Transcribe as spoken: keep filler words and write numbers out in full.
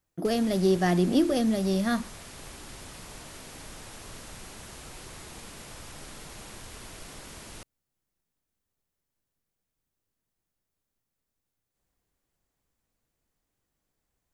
của em là gì và điểm yếu của em là gì ha.